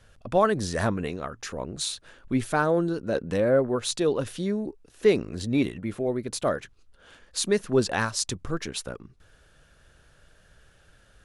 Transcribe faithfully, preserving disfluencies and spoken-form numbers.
Upon examining our trunks, we found that there were still a few things needed before we could start. Smith was asked to purchase them.